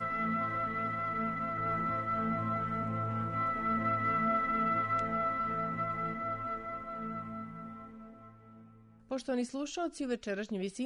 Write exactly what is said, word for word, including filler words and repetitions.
Poštovani slušalci, u večerašnjoj emisiji